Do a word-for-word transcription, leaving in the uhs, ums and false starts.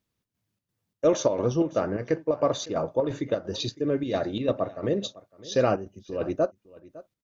El sòl resultant en aquest pla parcial qualificat de sistema viari i d'aparcaments serà de titularitat